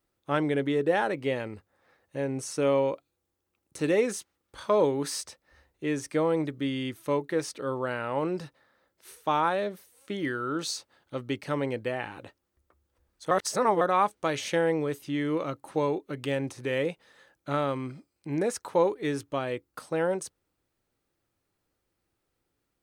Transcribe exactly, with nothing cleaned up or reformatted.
I'm going to be a dad again. And so today's post is going to be focused around five fears of becoming a dad. So I'll start off by sharing with you a quote again today. Um, and this quote is by Clarence